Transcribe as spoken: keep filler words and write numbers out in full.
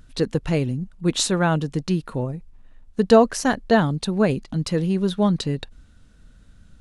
at the paling which surrounded the decoy, the dog sat down to wait until he was wanted.